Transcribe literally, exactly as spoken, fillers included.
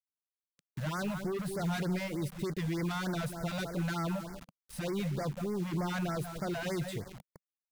रामपुर शहर में स्थित विमान स्थलक नाम सईदपुर विमान स्थल अछि।